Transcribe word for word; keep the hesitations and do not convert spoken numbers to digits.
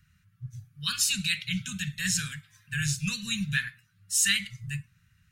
Once you get into the desert, there is no going back, said the